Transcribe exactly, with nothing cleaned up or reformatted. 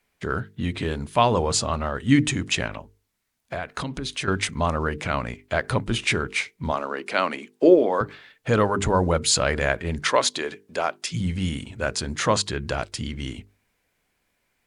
You can follow us on our YouTube channel at Compass Church Monterey County, at Compass Church Monterey County, or head over to our website at entrusted dot t v. That's entrusted dot t v.